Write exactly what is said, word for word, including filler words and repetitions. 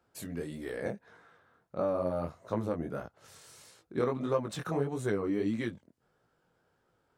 있습니다, 이게. 아, 감사합니다. 여러분들도 한번 체크 한번 해보세요. 예, 이게